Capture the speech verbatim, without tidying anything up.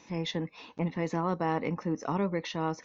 station in Faisalabad includes auto rickshaws,